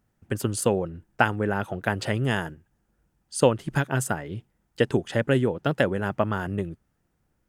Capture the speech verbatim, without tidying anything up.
เป็นโซนๆตามเวลาของการใช้งานโซนที่พักอาศัยจะถูกใช้ประโยชน์ตั้งแต่เวลาประมาณหนึ่ง